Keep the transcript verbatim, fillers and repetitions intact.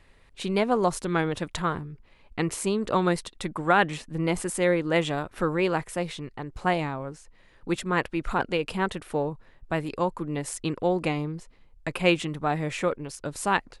She never lost a moment of time, and seemed almost to grudge the necessary leisure for relaxation and play hours, which might be partly accounted for by the awkwardness in all games, occasioned by her shortness of sight.